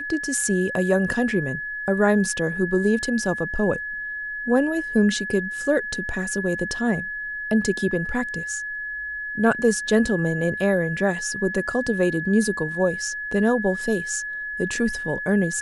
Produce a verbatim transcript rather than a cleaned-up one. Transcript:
expected to see a young countryman, a rhymester who believed himself a poet, one with whom she could flirt to pass away the time, and to keep in practice. Not this gentleman in air and dress, with the cultivated musical voice, the noble face, the truthful, earnest